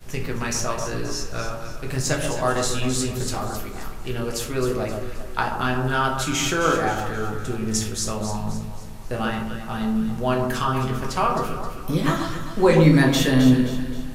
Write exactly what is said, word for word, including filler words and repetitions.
think of myself as uh, a conceptual artist using photography now. You know, it's really like, I, I'm not too sure after doing this for so long that I'm, I'm one kind of photographer. Yeah. When you mentioned